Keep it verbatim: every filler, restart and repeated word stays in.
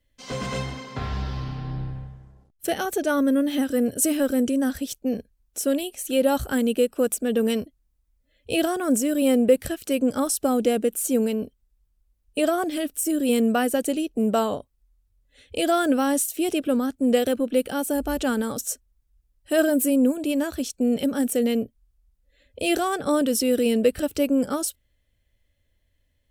Verehrte Damen und Herren, Sie hören die Nachrichten. Zunächst jedoch einige Kurzmeldungen. Iran und Syrien bekräftigen Ausbau der Beziehungen. Iran hilft Syrien bei Satellitenbau. Iran weist vier Diplomaten der Republik Aserbaidschan aus. Hören Sie nun die Nachrichten im Einzelnen. Iran und Syrien bekräftigen Ausbau.